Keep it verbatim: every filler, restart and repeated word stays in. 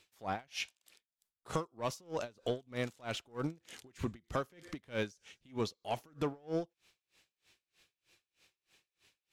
Flash, Kurt Russell as Old Man Flash Gordon, which would be perfect because he was offered the role